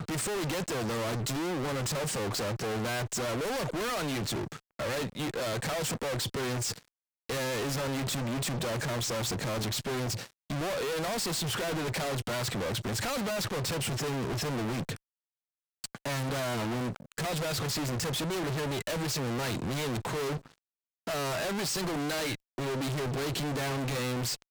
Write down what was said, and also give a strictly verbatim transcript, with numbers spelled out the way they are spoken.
before we get there, though, I do want to tell folks out there that, uh, well, look, we're on YouTube, all right? You, uh, College Football Experience uh, is on YouTube, youtube.com slash the college experience. You want, and also subscribe to the College Basketball Experience. College basketball tips within within the week. And uh, when college basketball season tips, you'll be able to hear me every single night, me and the crew. Uh, every single night, we'll be here breaking down games,